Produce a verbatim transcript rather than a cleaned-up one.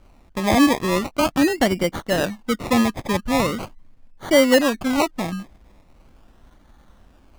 The landlord is that anybody gets go, which they next to oppose, say little to help him.